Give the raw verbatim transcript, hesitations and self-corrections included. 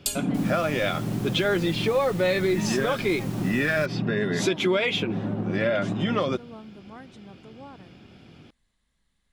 Hell yeah. The Jersey Shore, baby. Yes. Snooki. Yes, baby. Situation. Yeah, you know the